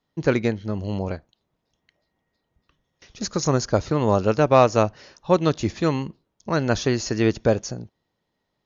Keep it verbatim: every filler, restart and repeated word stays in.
inteligentnom humore. Československá filmová databáza hodnotí film len na šesťdesiatdeväť percent.